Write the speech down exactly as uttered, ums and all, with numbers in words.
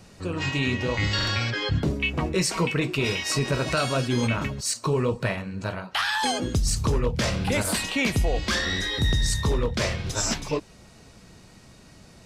Col dito e scoprì che si trattava di una scolopendra. Scolopendra. Che schifo! Scolopendra. Scol